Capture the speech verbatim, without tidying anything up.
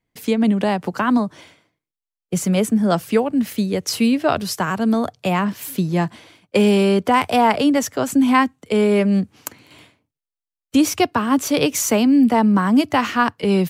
fire minutter af programmet. sms'en hedder fjorten fireogtyve, og du starter med R fire. Øh, der er en, der skriver sådan her... Øh, De skal bare til eksamen. Der er mange, der har øh,